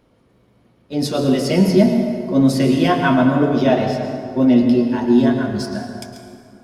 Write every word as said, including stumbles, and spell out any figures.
En su adolescencia conocería a Manolo Millares, con el que haría amistad.